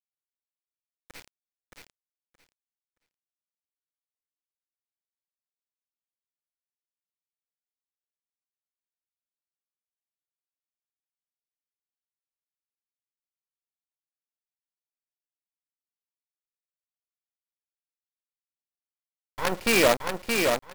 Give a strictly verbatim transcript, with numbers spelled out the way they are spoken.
Anch'io, anch'io.